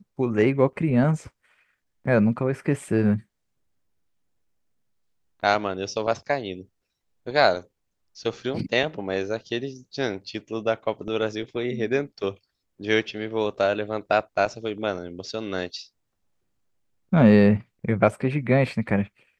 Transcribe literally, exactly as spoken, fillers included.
Pulei igual criança. Cara, eu nunca vou esquecer, velho. Ah, mano, eu sou vascaíno. Cara, sofri um tempo, mas aquele tchan, título da Copa do Brasil foi redentor. De ver o time voltar a levantar a taça foi, mano, emocionante. Não, é, é, o Vasco é gigante, né, cara?